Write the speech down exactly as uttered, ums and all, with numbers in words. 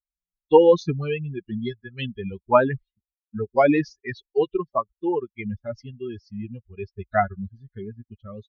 todos se mueven independientemente, lo cual es, lo cual es, es otro factor que me está haciendo decidirme por este carro. No sé si habías escuchado